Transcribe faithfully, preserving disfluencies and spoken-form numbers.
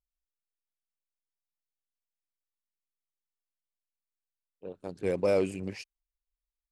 Ya kanka ya bayağı üzülmüş.